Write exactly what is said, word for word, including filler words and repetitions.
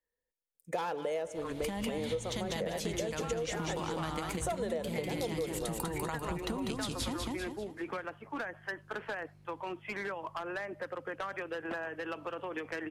God laughs when you make plans or something like that. Something to that effect. I'm gonna go this route. Pubblico e la sicurezza, il prefetto consigliò all'ente proprietario del, del laboratorio, che è